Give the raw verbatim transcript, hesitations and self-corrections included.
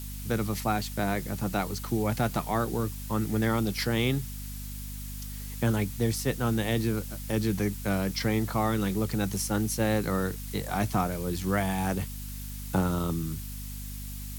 bit of a flashback. I thought that was cool. I thought the artwork on when they're on the train and like they're sitting on the edge of edge of the uh, train car and like looking at the sunset, or it, I thought it was rad. Um,